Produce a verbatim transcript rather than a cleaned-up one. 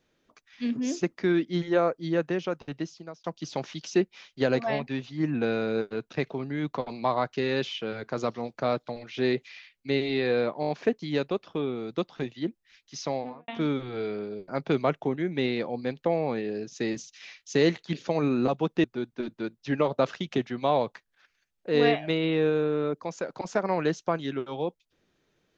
Mhm. C'est qu'il y a, il y a déjà des destinations qui sont fixées. Il y a les Ouais. grandes villes euh, très connues comme Marrakech, euh, Casablanca, Tanger. Mais euh, en fait, il y a d'autres d'autres villes qui sont un Ouais. peu, euh, un peu mal connues, mais en même temps, euh, c'est, c'est elles qui font la beauté de, de- de- du nord d'Afrique et du Maroc. Et- Ouais. mais euh, concer- concernant l'Espagne et l'Europe,